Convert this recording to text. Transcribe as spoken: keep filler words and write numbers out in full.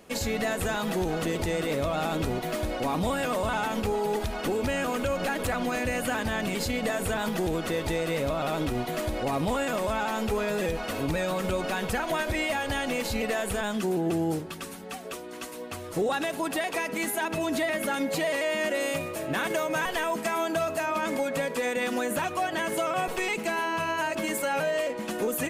Shida zangu, tetere wangu wa moyo wangu, umeondoka tamweleza nani shida zangu, tetere wangu wa moyo wangu, wewe umeondoka tamwambia nani shida zangu. Wamekuteka kisa punje za mchere, na ndo maana ukaondoka wangu tetere, mwenzako nazofika kisa we usi